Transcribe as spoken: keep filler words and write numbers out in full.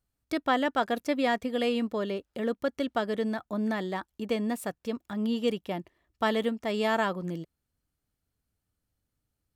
മറ്റ് പല പകർച്ചവ്യാധികളെയും പോലെ എളുപ്പത്തിൽ പകരുന്ന ഒന്നല്ല ഇതെന്ന സത്യം അംഗീകരിക്കാൻ പലരും തയ്യാറാകുന്നില്ല